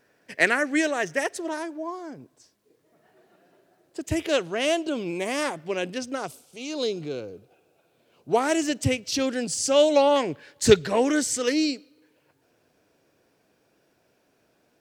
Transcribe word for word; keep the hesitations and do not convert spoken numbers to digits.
And I realized that's what I want. To take a random nap when I'm just not feeling good. Why does it take children so long to go to sleep?